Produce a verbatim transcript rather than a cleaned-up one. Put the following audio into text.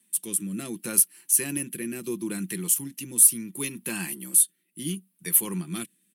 Los cosmonautas se han entrenado durante los últimos cincuenta años y, de forma más